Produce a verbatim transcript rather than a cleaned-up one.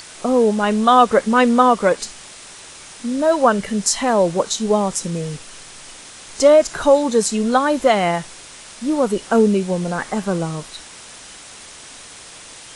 Oh, my Margaret, my Margaret! No one can tell what you are to me. Dead cold as you lie there, you are the only woman I ever loved.